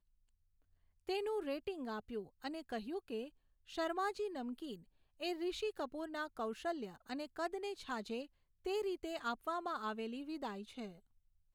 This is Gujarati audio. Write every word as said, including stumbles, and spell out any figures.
તેનું રેટિંગ આપ્યું અને કહ્યું કે, શર્માજી નમકીન એ રિષિ કપૂરના કૌશલ્ય અને કદને છાજે તે રીતે આપવામાં આવેલી વિદાય છે.